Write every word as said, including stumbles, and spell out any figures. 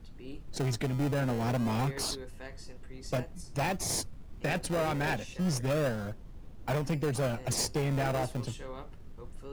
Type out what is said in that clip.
to be. So he's going to be there in a lot of mocks. Effects and presets. But that's that's where I'm at. If he's there, I don't think there's a, a standout offensive. Show up, hopefully.